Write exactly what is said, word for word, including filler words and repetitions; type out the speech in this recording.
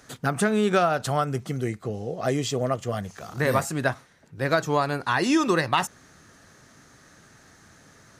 남창희가 정한 느낌도 있고 아이유 씨 워낙 좋아하니까. 네, 네. 맞습니다. 내가 좋아하는 아이유 노래 맞.